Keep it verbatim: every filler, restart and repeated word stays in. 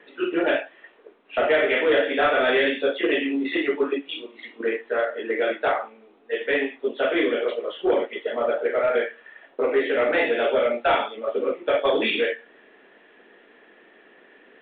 L'istituzione sappiate che poi è affidata alla realizzazione di un disegno collettivo di sicurezza e legalità, è ben consapevole proprio la scuola, che è chiamata a preparare professionalmente da quaranta anni, ma soprattutto a favorire